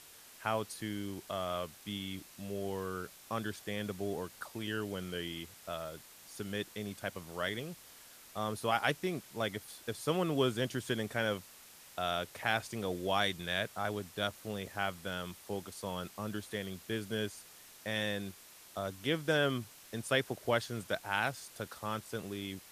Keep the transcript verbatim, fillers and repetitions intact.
how to uh, be more understandable or clear when they uh, submit any type of writing. Um, so I, I think like if if someone was interested in kind of uh, casting a wide net, I would definitely have them focus on understanding business and uh, give them insightful questions to ask to constantly